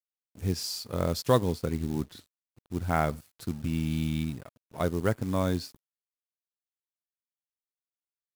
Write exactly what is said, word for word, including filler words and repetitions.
his uh, struggles that he would would have to be either recognized